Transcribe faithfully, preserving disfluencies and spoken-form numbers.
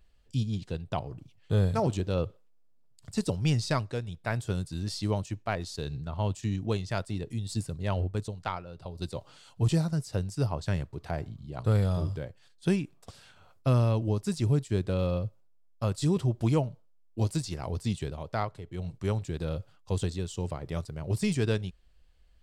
意义跟道理。对，那我觉得这种面向跟你单纯的只是希望去拜神，然后去问一下自己的运势怎么样，我会不会中大乐透这种，我觉得它的层次好像也不太一样。对啊，对不对？所以呃，我自己会觉得呃，基督徒不用，我自己啦，我自己觉得大家可以不用不用觉得口水鸡的说法一定要怎么样。我自己觉得你